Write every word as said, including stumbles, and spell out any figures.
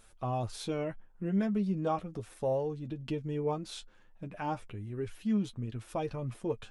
Ah, sir, remember ye not of the fall ye did give me once, and after ye refused me to fight on foot?